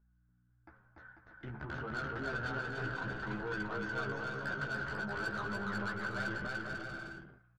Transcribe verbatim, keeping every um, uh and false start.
Impulsionando la gana del cultivo del manzano, transformó la economía mañana.